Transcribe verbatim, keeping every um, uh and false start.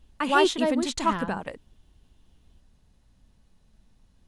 I Why hate should even I wish to talk have? about it.